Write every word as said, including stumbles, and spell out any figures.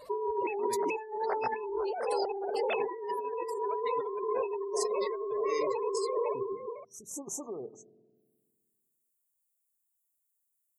すぐ